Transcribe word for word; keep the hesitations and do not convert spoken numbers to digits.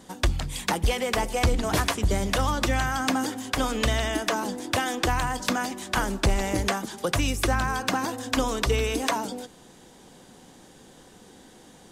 I get it, I get it, no accident, no drama, no never. Can't catch my antenna, but if Sagba, no day out.